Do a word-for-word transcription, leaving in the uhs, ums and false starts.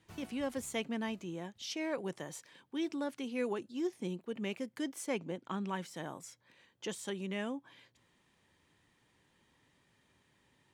If you have a segment idea, share it with us. We'd love to hear what you think would make a good segment on Lifestyles. Just so you know,